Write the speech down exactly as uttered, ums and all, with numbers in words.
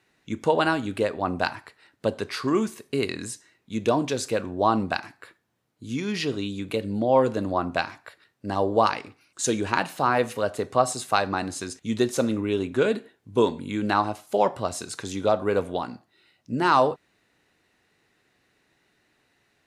You put one out, you get one back. But the truth is, you don't just get one back. Usually you get more than one back. Now why? So you had five, let's say pluses, five minuses. You did something really good. Boom, you now have four pluses because you got rid of one. Now,